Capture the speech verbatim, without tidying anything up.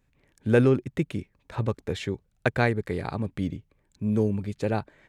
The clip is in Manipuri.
ꯂꯂꯣꯜ ꯏꯇꯤꯛꯀꯤ ꯊꯕꯛꯇꯁꯨ ꯑꯀꯥꯏꯕ ꯀꯌꯥ ꯑꯃ ꯄꯤꯔꯤ ꯫ ꯅꯣꯡꯃꯒꯤ ꯆꯔꯥ